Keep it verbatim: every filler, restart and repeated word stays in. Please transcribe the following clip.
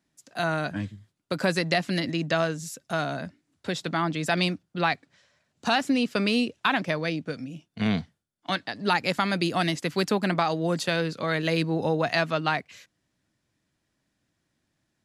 Uh, Thank you. Because it definitely does uh, push the boundaries. I mean, like, personally, for me, I don't care where you put me. Mm. On, like, if I'm going to be honest, if we're talking about award shows or a label or whatever, like,